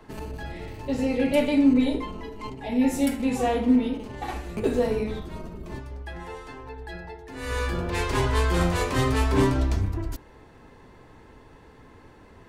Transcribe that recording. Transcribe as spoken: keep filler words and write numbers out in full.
is irritating me and he sits beside me. Zahir.